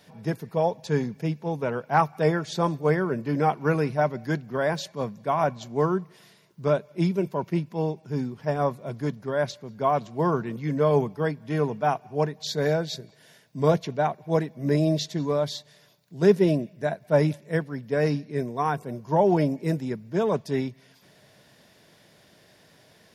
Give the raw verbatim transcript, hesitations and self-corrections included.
difficult to people that are out there somewhere and do not really have a good grasp of God's Word. But even for people who have a good grasp of God's Word and you know a great deal about what it says and much about what it means to us, living that faith every day in life and growing in the ability